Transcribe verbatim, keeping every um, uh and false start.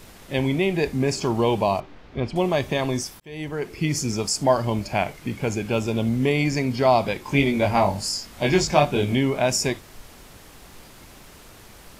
and we named it Mister Robot. And it's one of my family's favorite pieces of smart home tech because it does an amazing job at cleaning the house. I just got the new Essek